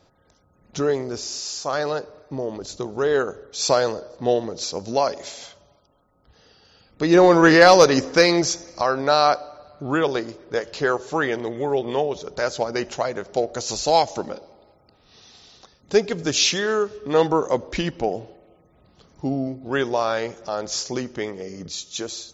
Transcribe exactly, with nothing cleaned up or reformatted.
during the silent moments, the rare silent moments of life. But you know, in reality, things are not really that carefree, and the world knows it. That's why they try to focus us off from it. Think of the sheer number of people who rely on sleeping aids just